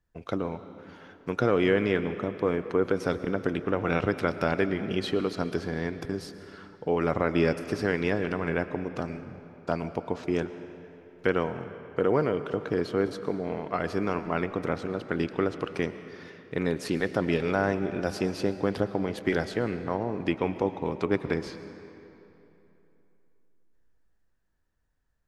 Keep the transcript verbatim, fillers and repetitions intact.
Nunca lo, nunca lo vi venir, nunca pude, pude pensar que una película fuera a retratar el inicio, los antecedentes o la realidad que se venía de una manera como tan, tan un poco fiel. Pero, pero bueno, creo que eso es como a veces normal encontrarse en las películas porque en el cine también la, la ciencia encuentra como inspiración, ¿no? Digo un poco, ¿tú qué crees?